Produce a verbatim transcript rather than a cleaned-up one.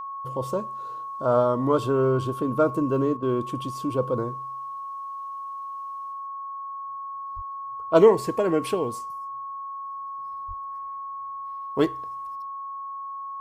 français. Euh, moi, je- j'ai fait une vingtaine d'années de Jiu-Jitsu japonais. Ah non, c'est pas la même chose. Oui.